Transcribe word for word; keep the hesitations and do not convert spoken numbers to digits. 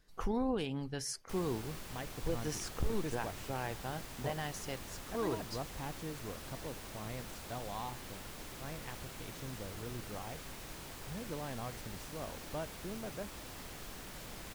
screwing the screw with the screwdriver. Then I said screw it. Rough patches where a couple of clients fell off and client applications are really dry. I know July and August can be slow, but doing my best